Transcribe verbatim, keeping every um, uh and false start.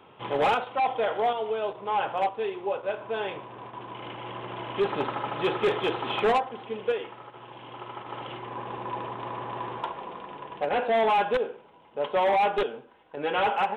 And when I stopped that Ron Wells knife, I'll tell you what, that thing just is, just gets just as sharp as can be. And that's all I do. That's all I do. And then I, I